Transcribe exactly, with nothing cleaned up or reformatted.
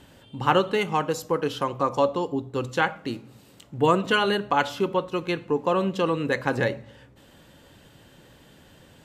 ভারতে হটস্পটের সংখ্যা কত? উত্তর চারটি। বনচাঁড়ালের পার্শ্বীয় পত্রকের প্রকরণ চলন দেখা যায়।